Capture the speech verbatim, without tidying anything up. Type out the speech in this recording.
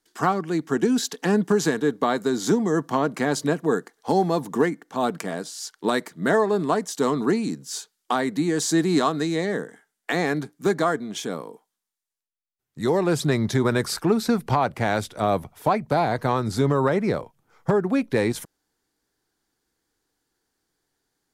Proudly produced and presented by the Zoomer Podcast Network, home of great podcasts like Marilyn Lightstone Reads, Idea City on the Air, and The Garden Show. You're listening to an exclusive podcast of Fight Back on Zoomer Radio, heard weekdays